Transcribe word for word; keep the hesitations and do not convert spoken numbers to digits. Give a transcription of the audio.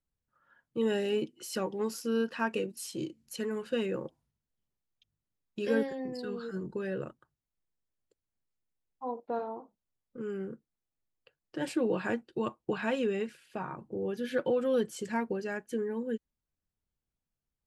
因为小公司他给不起签证费用，一个人就嗯，很贵了。好吧，嗯，但是我还我我还以为法国就是欧洲的其他国家竞争会。